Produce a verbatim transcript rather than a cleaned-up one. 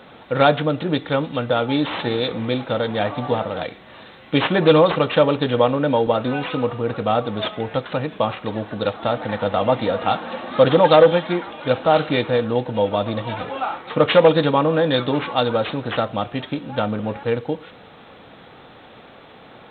राज्य मंत्री विक्रम मंडावी से मिलकर न्याय की गुहार लगाई। पिछले दिनों सुरक्षा बल के जवानों ने माओवादियों से मुठभेड़ के बाद विस्फोटक सहित पांच लोगों को गिरफ्तार करने का दावा किया था। परिजनों का आरोप है कि गिरफ्तार किए गए लोग माओवादी नहीं हैं। सुरक्षा बल के जवानों ने निर्दोष आदिवासियों के साथ मारपीट की। ग्रामीण मुठभेड़ को